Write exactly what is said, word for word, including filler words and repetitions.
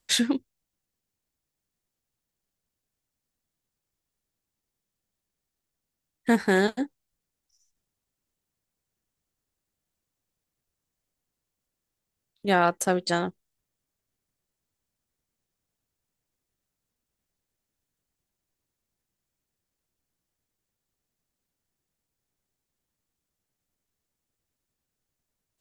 Hı hı. Ya tabii canım.